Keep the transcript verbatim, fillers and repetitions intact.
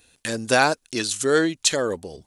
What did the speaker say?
And that is very terrible.